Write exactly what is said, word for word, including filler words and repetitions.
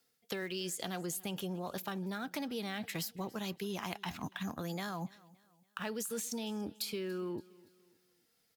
thirties, and I was thinking, well, if I'm not going to be an actress, what would I be? I, I don't, I don't really know. I was listening to